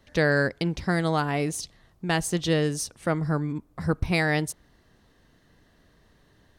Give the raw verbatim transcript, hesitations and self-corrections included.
internalized messages from her her parents.